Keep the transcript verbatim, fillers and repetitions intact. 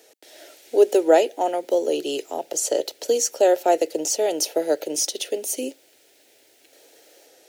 Would the Right Honourable Lady opposite please clarify the concerns for her constituency?